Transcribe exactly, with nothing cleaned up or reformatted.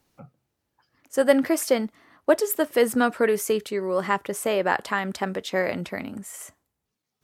So then, Kristen, what does the FSMA produce safety rule have to say about time, temperature, and turnings?